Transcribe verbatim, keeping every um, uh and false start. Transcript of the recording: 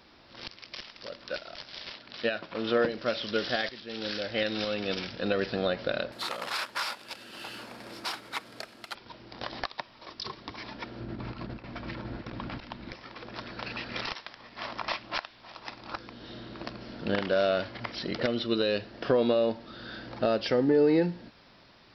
But uh, yeah, I was very impressed with their packaging and their handling and, and everything like that. So. And uh, let's see, it comes with a promo uh, Charmeleon.